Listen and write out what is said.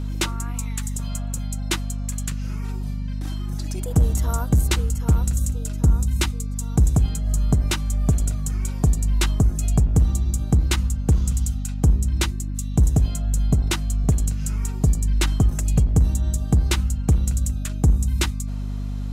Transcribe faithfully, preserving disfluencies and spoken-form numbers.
Detox, detox, detox, detox.